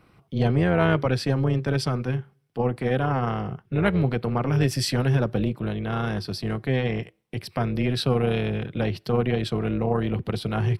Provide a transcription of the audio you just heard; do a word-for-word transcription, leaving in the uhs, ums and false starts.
Y a mí de verdad me parecía muy interesante porque era, no era como que tomar las decisiones de la película ni nada de eso, sino que expandir sobre la historia y sobre el lore y los personajes